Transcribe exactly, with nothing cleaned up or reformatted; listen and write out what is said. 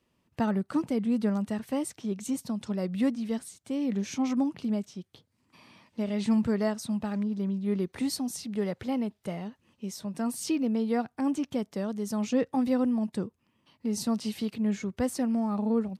parle quant à lui de l'interface qui existe entre la biodiversité et le changement climatique. Les régions polaires sont parmi les milieux les plus sensibles de la planète Terre et sont ainsi les meilleurs indicateurs des enjeux environnementaux. Les scientifiques ne jouent pas seulement un rôle en